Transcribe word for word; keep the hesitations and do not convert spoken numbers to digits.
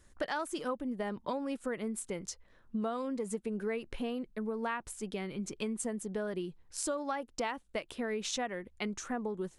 But Elsie opened them only for an instant, moaned as if in great pain, and relapsed again into insensibility, so like death that Carrie shuddered and trembled with